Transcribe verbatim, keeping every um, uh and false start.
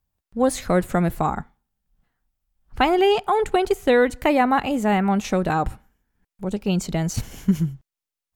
was heard from afar. Finally, on twenty-third, Kayama Eizaemon showed up. What a coincidence.